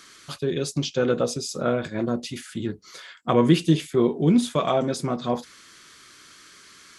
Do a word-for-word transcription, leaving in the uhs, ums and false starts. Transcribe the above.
der ersten Stelle, das ist äh, relativ viel. Aber wichtig für uns vor allem ist mal drauf